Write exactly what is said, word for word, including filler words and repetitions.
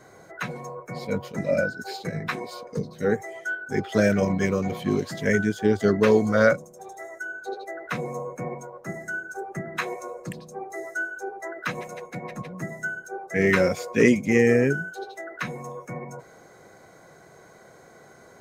Centralized exchanges. Okay. They plan on being on a few exchanges. Here's their roadmap. They got staking.